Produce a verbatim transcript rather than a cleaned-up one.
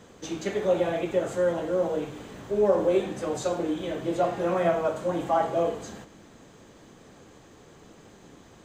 You typically got to get there fairly early, or wait until somebody you know gives up. They only have about twenty-five boats.